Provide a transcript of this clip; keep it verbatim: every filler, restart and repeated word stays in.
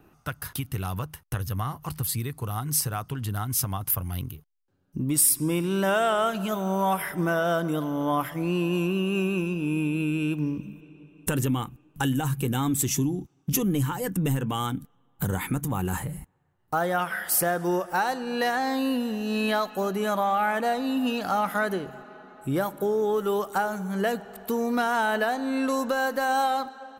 तक की तिलावत, तर्जमा और तफसीर कुरान सिरातुल जिनान समात फरमाएंगे। बिस्मिल्लाहिर्रहमानिर्रहीम। तर्जमा, अल्लाह के नाम से शुरू जो निहायत मेहरबान रहमत वाला है। अयहसबु अल्लन यक़दिर अलैहि अहद यक़ूलु अहलक्तु मालन लुबदा।